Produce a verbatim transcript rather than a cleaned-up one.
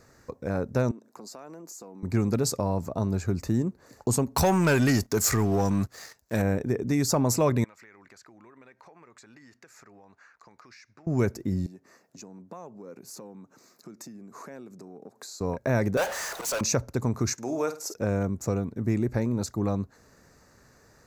Den koncernen som grundades av Anders Hultin och som kommer lite från, eh, det, det är ju sammanslagningen av flera olika skolor, men det kommer också lite från konkursboet i John Bauer som Hultin själv då också ägde. Och sen köpte konkursboet eh, för en billig peng när skolan